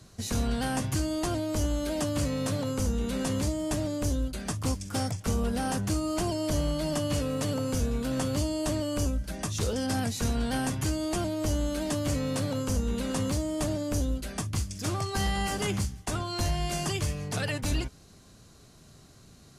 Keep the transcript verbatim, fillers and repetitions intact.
Coca-Cola tu, Coca-Cola tu, shola shola tu, tu meri, tu meri, अरे दिल